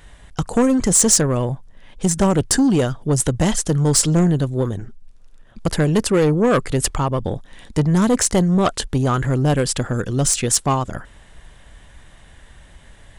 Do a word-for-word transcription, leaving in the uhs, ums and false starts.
According to Cicero, his daughter Tullia was the best and most learned of women, but her literary work, it is probable, did not extend much beyond her letters to her illustrious father.